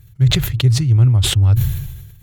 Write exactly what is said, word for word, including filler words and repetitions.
مےٚ چھِ فِکِر زِ یِمن مصنوعات